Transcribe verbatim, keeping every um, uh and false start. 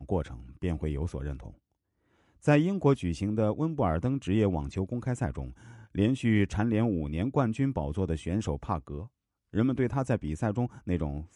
过程便会有所认同。在英国举行的温布尔登职业网球公开赛中，连续蝉联五年冠军宝座的选手帕格，人们对他在比赛中那种